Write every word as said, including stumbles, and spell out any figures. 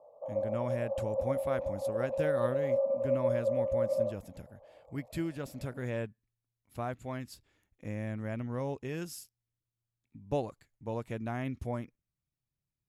and Gano had twelve point five points. So right there, already Gano has more points than Justin Tucker. Week two, Justin Tucker had five points, and random roll is Bullock. Bullock had nine point